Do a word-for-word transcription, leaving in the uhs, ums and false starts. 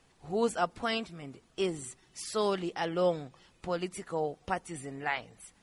whose appointment is solely along political partisan lines.